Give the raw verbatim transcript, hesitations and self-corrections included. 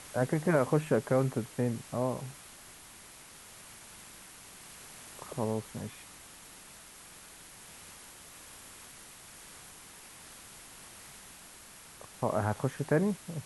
انا كده كده اخش اكونت فين؟ اه. خلاص ماشي. اه، هتخش تاني؟